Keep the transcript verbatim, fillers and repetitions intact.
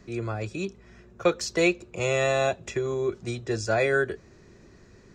Be my heat. Cook steak and to the desired